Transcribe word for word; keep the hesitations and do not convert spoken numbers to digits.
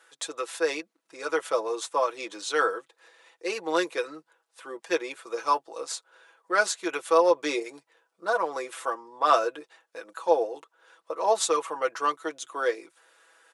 to the fate the other fellows thought he deserved, Abe Lincoln, through pity for the helpless, rescued a fellow being not only from mud and cold, but also from a drunkard's grave.